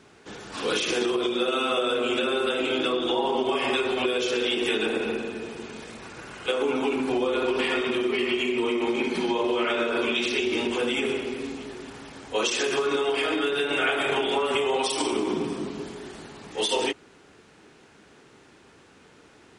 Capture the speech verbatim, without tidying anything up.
وأشهد أن لا إله إلا الله وحده لا شريك له له الملك وله الحمد يحيي ويميت وهو على كل شيء قدير وأشهد أن محمدا عبد الله ورسوله وصفيه